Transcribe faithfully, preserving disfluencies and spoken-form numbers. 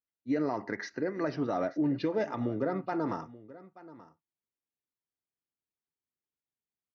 i en l'altre extrem l'ajudava un jove amb un gran Panamà.